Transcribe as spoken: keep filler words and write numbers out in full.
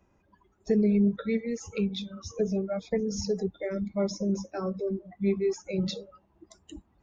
The name "Grievous Angels" is a reference to the Gram Parsons album "Grievous Angel".